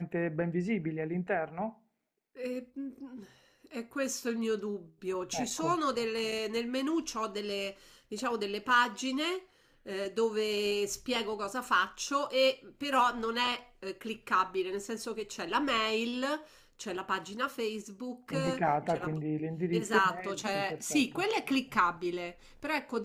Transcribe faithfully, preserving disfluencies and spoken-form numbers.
ben visibili all'interno? E, mm, è questo il mio dubbio. Ci Ecco, sono delle, nel menu c'ho delle, diciamo, delle pagine eh, dove spiego cosa faccio e però non è eh, cliccabile, nel senso che c'è la mail, c'è la pagina Facebook, indicata, c'è la... quindi l'indirizzo Esatto, email, sì, c'è, sì, perfetto. quella è cliccabile, però ecco,